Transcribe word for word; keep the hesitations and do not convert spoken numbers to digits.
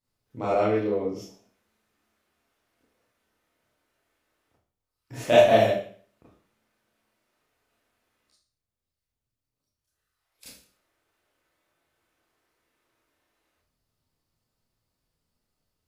Maravilhoso.